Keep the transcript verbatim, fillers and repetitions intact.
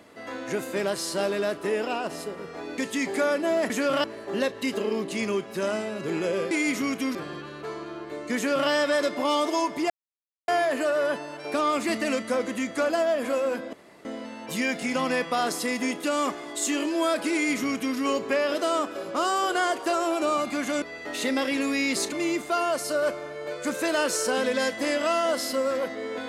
Je fais la salle et la terrasse que tu connais. Je rêve la petite rouquine au teint de lait qui joue toujours, que je rêvais de prendre au piège quand j'étais le coq du collège. Dieu qu'il en ait passé du temps sur moi qui joue toujours perdant. En attendant que je chez Marie-Louise m'y fasse, je fais la salle et la terrasse